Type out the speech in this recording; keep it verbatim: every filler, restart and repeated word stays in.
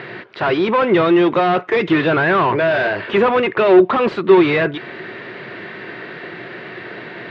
자, 이번 연휴가 꽤 길잖아요. 네. 기사 보니까 오캉스도 예약이